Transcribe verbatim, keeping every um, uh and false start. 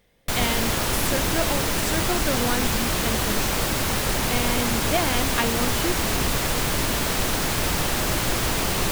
and circle, circle the ones you can control. And then I want you